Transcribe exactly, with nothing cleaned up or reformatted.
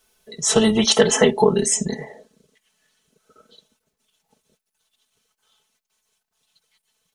それできたら最高ですね。